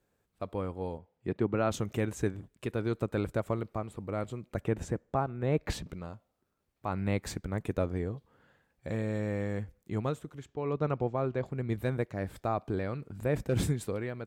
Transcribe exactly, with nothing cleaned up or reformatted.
θα πω εγώ. Γιατί ο Μπράνσον κέρδισε και τα δύο τα τελευταία φάουλ πάνω στον Μπράνσον. Τα κέρδισε πανέξυπνα. Πανέξυπνα και τα δύο. Ε, οι ομάδες του Chris Paul όταν αποβάλλεται έχουν μηδέν δεκαεπτά πλέον. Δεύτερο στην ιστορία με